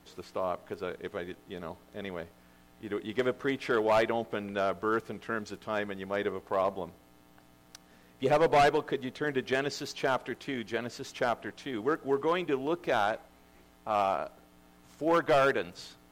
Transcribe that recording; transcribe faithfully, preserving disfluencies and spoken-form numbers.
to stop because I, if I, you know, anyway, you do, you give a preacher a wide open uh, berth in terms of time, and you might have a problem. If you have a Bible, could you turn to Genesis chapter two? Genesis chapter two. We're we're going to look at uh, four gardens.